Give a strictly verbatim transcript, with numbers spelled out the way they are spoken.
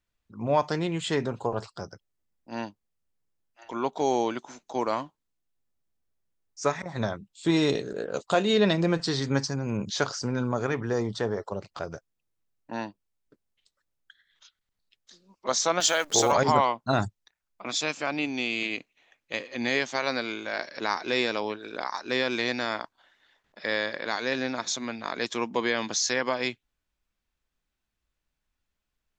المواطنين يشاهدون كرة القدم. إمم. كلّكم ليكم في الكورة ها؟ صحيح نعم. في قليلًا عندما تجد مثلًا شخص من المغرب لا يتابع كرة القدم. إمم. بس أنا شايف وأيضًا بصراحة آه. أنا شايف يعني إن آآ إن هي فعلًا ال العقلية لو العقلية اللي هنا آآ العقلية اللي هنا أحسن من عقلية أوروبا بيًا، بس هي بقى إيه